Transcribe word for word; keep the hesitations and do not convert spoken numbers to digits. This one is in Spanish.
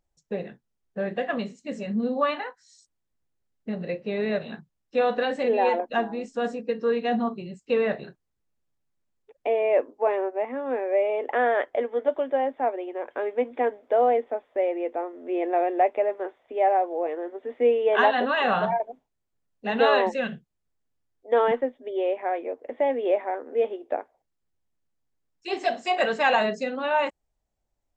Espera, pero ahorita que me dices que sí es muy buena, tendré que verla. ¿Qué otra serie claro, has claro. visto así que tú digas, no, tienes que verla? Eh, bueno, déjame ver. Ah, El mundo oculto de Sabrina. A mí me encantó esa serie también. La verdad que demasiada buena. No sé si... Ah, la nueva. La nueva no, versión. No, esa es vieja. Yo, esa es vieja, viejita. Sí, sí, sí, pero o sea, la versión nueva es